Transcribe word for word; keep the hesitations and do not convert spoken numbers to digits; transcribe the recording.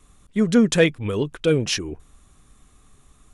You do take milk, don't you?